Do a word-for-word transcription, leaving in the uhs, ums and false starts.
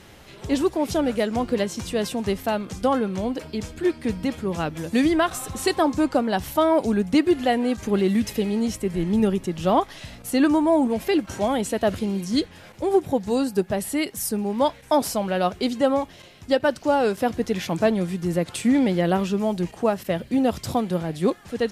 Et je vous confirme également que la situation des femmes dans le monde est plus que déplorable. Le huit mars, c'est un peu comme la fin ou le début de l'année pour les luttes féministes et des minorités de genre. C'est le moment où l'on fait le point et cet après-midi, on vous propose de passer ce moment ensemble. Alors évidemment, il n'y a pas de quoi faire péter le champagne au vu des actus, mais il y a largement de quoi faire une heure trente de radio. Peut-être